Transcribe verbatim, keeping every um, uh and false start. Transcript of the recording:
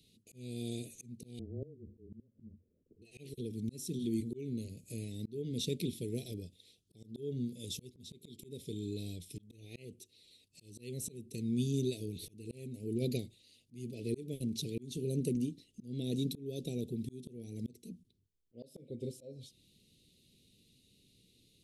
آه، انت واضح ان احنا اغلب الناس اللي بيجوا لنا آه، عندهم مشاكل في الرقبه، وعندهم آه، شويه مشاكل كده في ال- في الدراعات، آه، زي مثلا التنميل او الخدلان او الوجع. بيبقى غالبا شغالين شغلانتك دي ان هم قاعدين طول الوقت على كمبيوتر وعلى مكتب. انا اصلا كنت لسه عايز